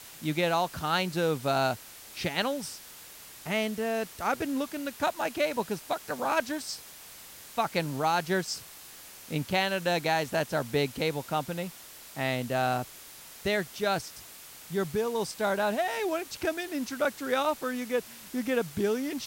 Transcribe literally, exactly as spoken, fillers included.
You get all kinds of uh, channels. And uh, I've been looking to cut my cable because fuck the Rogers. Fucking Rogers. In Canada, guys, that's our big cable company. And uh, they're just, your bill will start out, hey, why don't you come in, introductory offer, you get you get a billion